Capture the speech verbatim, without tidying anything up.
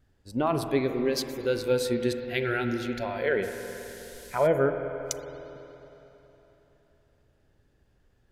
It's not as big of a risk for those of us who just hang around this Utah area. However,